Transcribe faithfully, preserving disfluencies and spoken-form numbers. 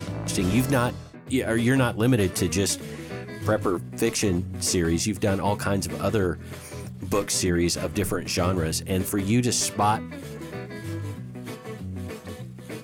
You've not, or you're not limited to just prepper fiction series. You've done all kinds of other book series of different genres, and for you to spot